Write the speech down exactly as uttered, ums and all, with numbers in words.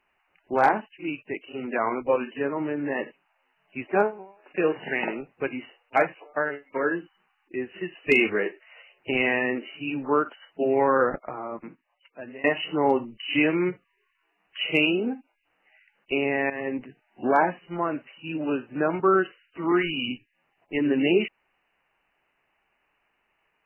last week that came down about a gentleman that he's done sales training, but he's by far yours is his favorite, and he works for um, a national gym chain, and last month he was number three in the nation